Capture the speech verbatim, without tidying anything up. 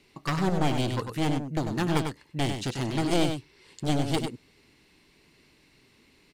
có hơn mười nghìn hội viên đủ năng lực để trở thành lương y, nhưng hiện